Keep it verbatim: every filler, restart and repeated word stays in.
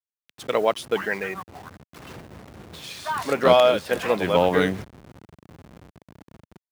Just gotta watch the grenade. I'm gonna draw attention on the left.